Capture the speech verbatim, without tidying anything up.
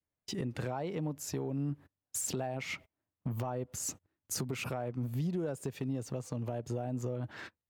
in drei Emotionen slash Vibes zu beschreiben, wie du das definierst, was so ein Vibe sein soll.